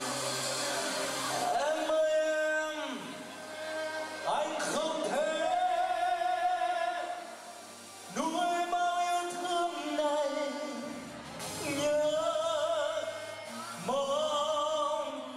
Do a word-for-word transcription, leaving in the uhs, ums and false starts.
Em ơi em, anh không thể nuôi bao yêu thương này, nhớ mong